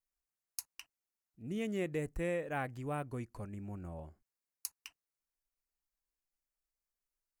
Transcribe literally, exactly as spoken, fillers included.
Niĩ nyendete rangi wa ngoikoni mũno.